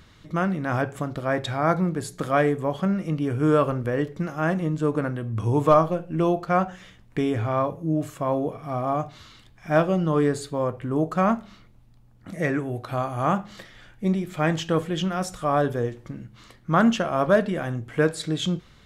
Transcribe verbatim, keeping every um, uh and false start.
man innerhalb von drei Tagen bis drei Wochen in die höheren Welten ein, in sogenannte Bhuvar-Loka, B H U V A R, neues Wort Loka, L O K A, in die feinstofflichen Astralwelten. Manche aber, die einen plötzlichen